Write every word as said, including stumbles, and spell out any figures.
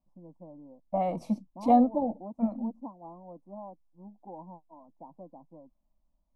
这个策略。对，去全部。我我抢完我之后，如果哈假设假设